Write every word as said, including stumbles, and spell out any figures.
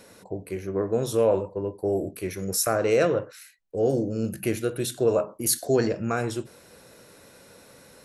colocou o queijo gorgonzola, colocou o queijo mussarela, ou um queijo da tua escola, escolha, mais o